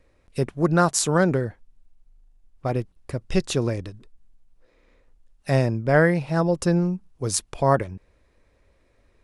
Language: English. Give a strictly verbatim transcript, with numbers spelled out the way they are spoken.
It would not surrender, but it capitulated. And Barry Hamilton was pardoned.